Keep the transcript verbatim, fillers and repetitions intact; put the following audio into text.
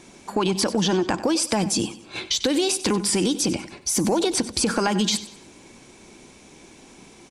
находится уже на такой стадии, что весь труд целителя сводится к психологическому